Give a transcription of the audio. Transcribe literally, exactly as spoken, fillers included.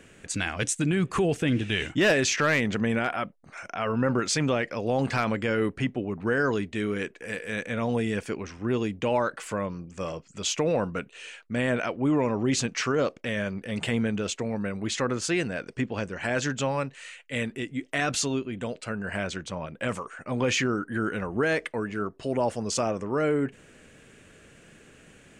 It's now. It's the new cool thing to do. Yeah, it's strange. I mean, I, I I remember it seemed like a long time ago people would rarely do it, and only if it was really dark from the the storm. But man, we were on a recent trip and and came into a storm, and we started seeing that that people had their hazards on, and it, you absolutely don't turn your hazards on ever unless you're you're in a wreck or you're pulled off on the side of the road.